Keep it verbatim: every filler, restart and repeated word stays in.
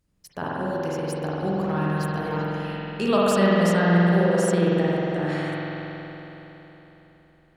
uutisista Ukrainasta ja iloksemme saimme kuulla siitä, että